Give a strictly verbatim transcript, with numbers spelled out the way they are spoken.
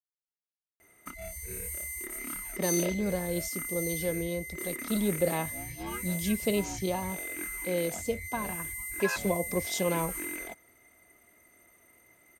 para melhorar esse planejamento, para equilibrar e diferenciar, é, separar pessoal profissional.